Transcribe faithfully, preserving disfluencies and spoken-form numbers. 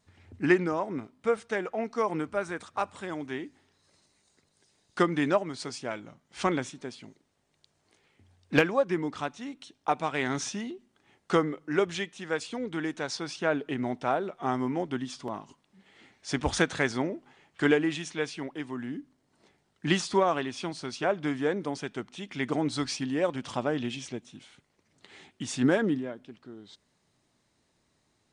les normes peuvent-elles encore ne pas être appréhendées comme des normes sociales? Fin de la citation. La loi démocratique apparaît ainsi comme l'objectivation de l'état social et mental à un moment de l'histoire. C'est pour cette raison que la législation évolue. L'histoire et les sciences sociales deviennent, dans cette optique, les grandes auxiliaires du travail législatif. Ici même, il y a quelques